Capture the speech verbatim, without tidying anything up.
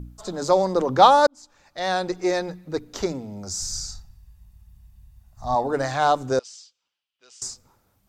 in his own little gods and in the kings. Uh, we're going to have this, this